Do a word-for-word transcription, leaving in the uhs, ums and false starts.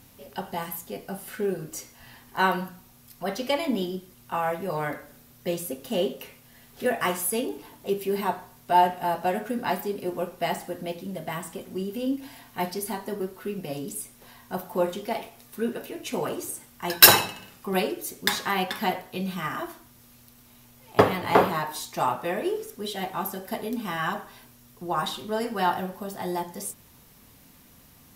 a basket of fruit. Um, what you're gonna need are your basic cake, your icing. If you have but, uh, buttercream icing, it works best with making the basket weaving. I just have the whipped cream base. Of course, you got fruit of your choice. I got grapes, which I cut in half. And I have strawberries, which I also cut in half, wash it really well, and of course I left this.